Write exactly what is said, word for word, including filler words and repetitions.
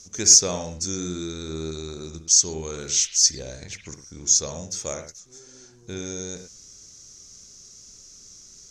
vocação de, de pessoas especiais, porque o são, de facto, uh,